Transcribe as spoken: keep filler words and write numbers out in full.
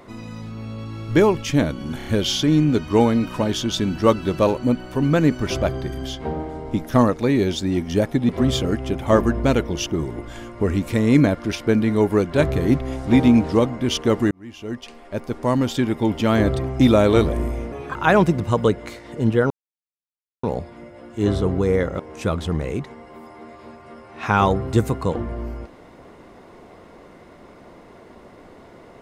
Bill Chen has seen the growing crisis in drug development from many perspectives. He currently is the executive research at Harvard Medical School, where he came after spending over a decade leading drug discovery research at the pharmaceutical giant Eli Lilly. I don't think the public in general is aware of how drugs are made, how difficult